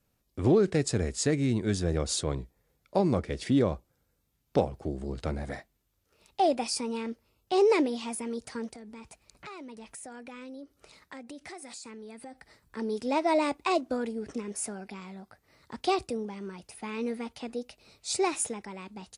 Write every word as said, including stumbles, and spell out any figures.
Volt egyszer egy szegény özvegyasszony, annak egy fia, Palkó volt a neve. Édesanyám, én nem éhezem itthon többet. Elmegyek szolgálni, addig haza sem jövök, amíg legalább egy borjút nem szolgálok. A kertünkben majd felnövekedik, s lesz legalább egy